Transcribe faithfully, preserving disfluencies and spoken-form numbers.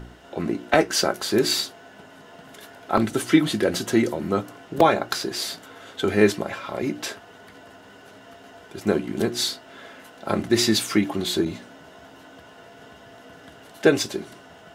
on the x-axis and the frequency density on the y-axis. So here's my height, there's no units, and this is frequency density.